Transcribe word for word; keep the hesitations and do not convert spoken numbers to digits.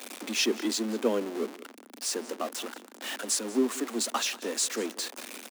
"Bishop is in the dining room," said the butler, and Sir Wilfrid was ushered there straight.